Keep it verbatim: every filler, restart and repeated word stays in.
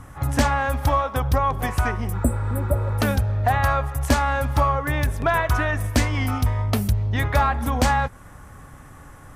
Time for the prophecy, to have time for His Majesty. You got to have